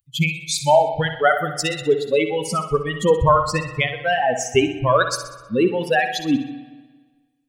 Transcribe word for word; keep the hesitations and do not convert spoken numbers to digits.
Change small print references, which label some provincial parks in Canada as state parks. Labels actually